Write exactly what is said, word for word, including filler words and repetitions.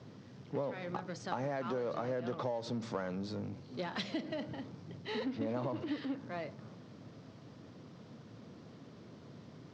Well, I remember I had to I had to call some friends and yeah, you know, right.